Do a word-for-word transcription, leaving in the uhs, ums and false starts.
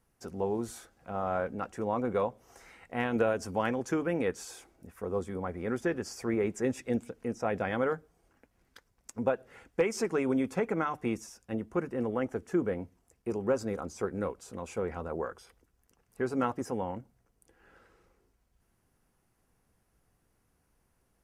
at Lowe's uh, not too long ago. And uh, it's vinyl tubing. It's, for those of you who might be interested, it's three eighths inch in, inside diameter. But basically, when you take a mouthpiece and you put it in a length of tubing, it'll resonate on certain notes, and I'll show you how that works. Here's a mouthpiece alone.